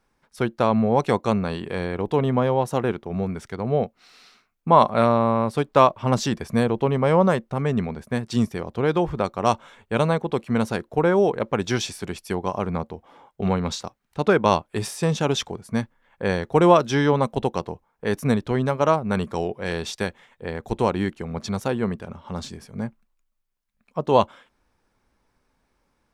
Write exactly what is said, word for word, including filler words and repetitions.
そういったもうわけわかんない、えー、路頭に迷わされると思うんですけども、まあ、あそういった話ですね。路頭に迷わないためにもですね、人生はトレードオフだからやらないことを決めなさい。これをやっぱり重視する必要があるなと思いました。例えばエッセンシャル思考ですね。えー、これは重要なことかと、えー、常に問いながら何かを、えー、して、えー、断る勇気を持ちなさいよみたいな話ですよね。あとは